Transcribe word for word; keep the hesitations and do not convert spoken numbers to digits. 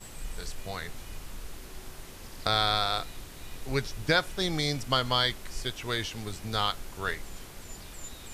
this point. Uh, which definitely means my mic situation was not great.